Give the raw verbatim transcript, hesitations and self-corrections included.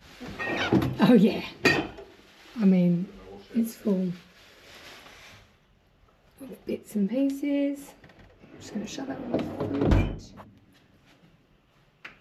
Oh yeah, I mean, it's full of bits and pieces. I'm just going to shove that on my fridge.